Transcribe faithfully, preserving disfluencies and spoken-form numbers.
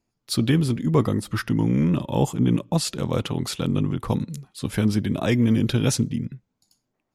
Zudem sind Übergangsbestimmungen auch in den Osterweiterungsländern willkommen, sofern sie den eigenen Interessen dienen.